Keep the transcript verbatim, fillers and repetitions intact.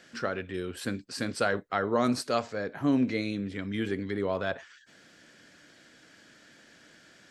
try to do since since I, I run stuff at home games, you know, music and video, all that.